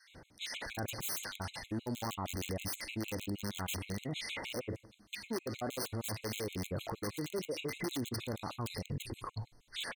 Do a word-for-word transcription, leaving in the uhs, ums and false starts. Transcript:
lo muovile immagine e più le parole sono fedeli a quello che vede e più risulterà autentico.